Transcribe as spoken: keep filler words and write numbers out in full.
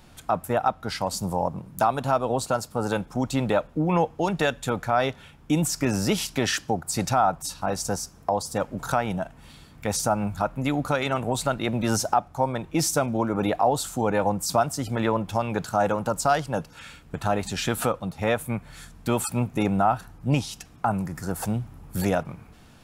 Luftabwehr abgeschossen worden. Damit habe Russlands Präsident Putin der UNO und der Türkei ins Gesicht gespuckt. Zitat heißt es aus der Ukraine. Gestern hatten die Ukraine und Russland eben dieses Abkommen in Istanbul über die Ausfuhr der rund zwanzig Millionen Tonnen Getreide unterzeichnet. Beteiligte Schiffe und Häfen dürften demnach nicht angegriffen werden.